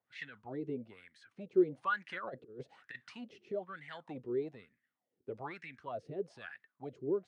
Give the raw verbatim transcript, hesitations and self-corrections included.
of breathing games featuring fun characters that teach children healthy breathing. The Breathing Plus headset, which works